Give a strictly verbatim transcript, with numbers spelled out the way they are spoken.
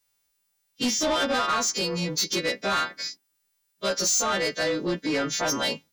He thought about asking him to give it back, but decided that it would be unfriendly.